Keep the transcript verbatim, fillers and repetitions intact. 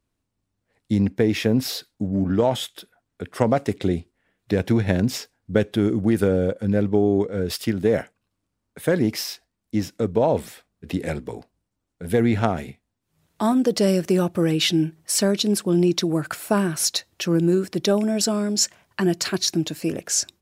in patients who lost uh, traumatically their two hands, but uh, with uh, an elbow uh, still there. Felix is above the elbow, very high. On the day of the operation, surgeons will need to work fast to remove the donor's arms and attach them to Felix.